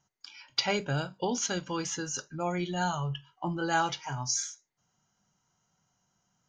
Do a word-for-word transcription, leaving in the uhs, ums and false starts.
Tabor also voices Laurie Loud on "The Loud House".